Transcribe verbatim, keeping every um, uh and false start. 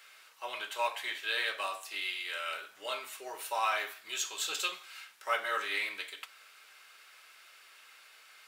I wanted to talk to you today about the uh, one four five musical system, primarily aimed at guitar.